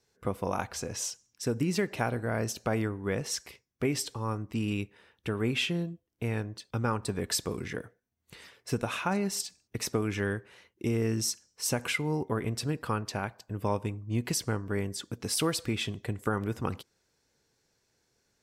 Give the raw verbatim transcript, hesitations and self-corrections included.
prophylaxis. So these are categorized by your risk based on the duration and amount of exposure. So the highest exposure is sexual or intimate contact involving mucous membranes with the source patient confirmed with monkey.